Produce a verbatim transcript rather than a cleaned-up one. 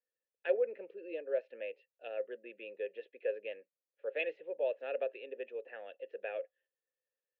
I wouldn't completely underestimate uh, Ridley being good just because, again, for fantasy football, it's not about the individual talent. It's about